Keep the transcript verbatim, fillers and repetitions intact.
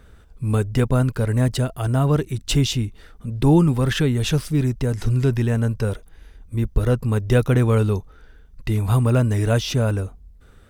मद्यपान करण्याच्या अनावर इच्छेशी दोन वर्ष यशस्वीरित्या झुंज दिल्यानंतर मी परत मद्याकडे वळलो तेव्हा मला नैराश्य आलं.